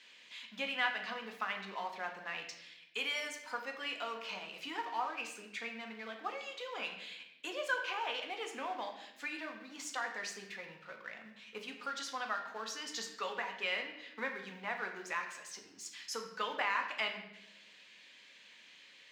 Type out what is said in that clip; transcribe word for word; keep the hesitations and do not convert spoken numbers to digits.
getting up and coming to find you all throughout the night. It is perfectly okay. If you have already sleep trained them and you're like, what are you doing? It is okay and it is normal for you to restart their sleep training program. If you purchase one of our courses, just go back in. Remember, you never lose access to these. So go back and